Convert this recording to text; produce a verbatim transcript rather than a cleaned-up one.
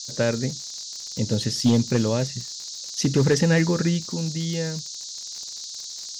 tarde, entonces siempre lo haces. Si te ofrecen algo rico un día,